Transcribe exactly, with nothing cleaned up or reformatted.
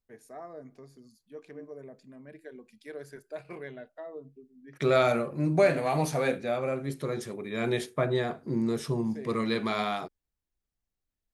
pesada, entonces yo que vengo de Latinoamérica lo que quiero es estar relajado, entonces dije, Claro, bueno, vamos a ver, ya habrás visto la inseguridad en España, no es un sí, problema